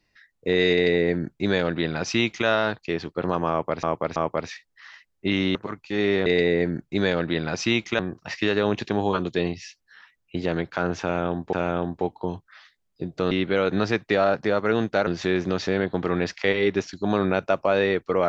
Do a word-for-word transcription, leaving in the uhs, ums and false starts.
Eh, y me volví en la cicla, que súper mamado, parce, mamado, parce, mamado, parce. Y porque, eh, y me volví en la cicla, es que ya llevo mucho tiempo jugando tenis y ya me cansa un poco, un poco. Entonces, y- pero no sé, te iba, te iba a preguntar, entonces, no sé, me compré un skate, estoy como en una etapa de probar